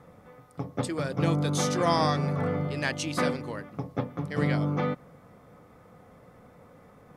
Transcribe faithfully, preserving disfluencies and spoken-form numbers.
to a note that's strong in that G seven chord. Here we go.